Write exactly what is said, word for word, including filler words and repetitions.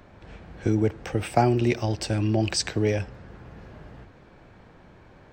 who would profoundly alter Monk's career.